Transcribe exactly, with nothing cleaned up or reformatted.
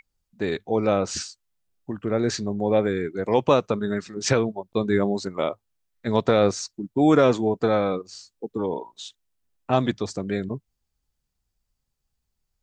de olas culturales, sino moda de, de ropa, también ha influenciado un montón, digamos, en la, en otras culturas u otras, otros ámbitos también, ¿no?